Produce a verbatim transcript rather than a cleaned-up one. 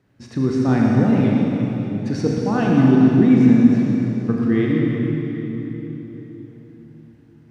is to assign blame to supplying you with reasons for creating